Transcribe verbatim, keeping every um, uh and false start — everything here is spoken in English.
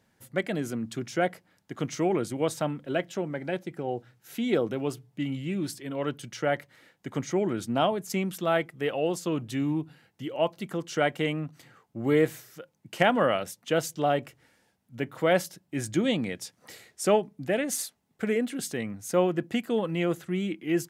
mechanism to track the controllers. There was some electromagnetical field that was being used in order to track the controllers. Now it seems like they also do the optical tracking with cameras, just like the Quest is doing it. So that is pretty interesting. So the Pico Neo three is